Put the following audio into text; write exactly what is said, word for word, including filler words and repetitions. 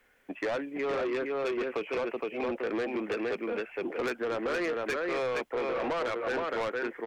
Inițial, este desfășurată prin intermediul de mediul de înțelegerea mea este că programarea pentru